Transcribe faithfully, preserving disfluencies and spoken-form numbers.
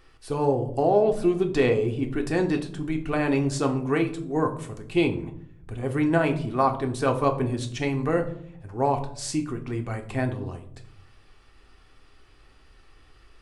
So all through the day he pretended to be planning some great work for the king, but every night he locked himself up in his chamber and wrought secretly by candlelight.